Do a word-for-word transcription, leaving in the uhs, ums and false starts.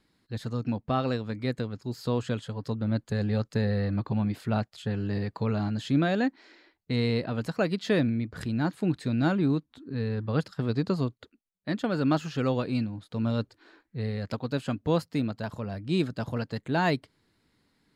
רשתות כמו פרלר וגטר וטרו סושיאל שרוצות באמת להיות מקום המפלט של כל האנשים האלה, אבל צריך להגיד שמבחינת פונקציונליות ברשת החברתית הזאת, אין שם איזה משהו שלא ראינו, זאת אומרת, אתה כותב שם פוסטים, אתה יכול להגיב, אתה יכול לתת לייק,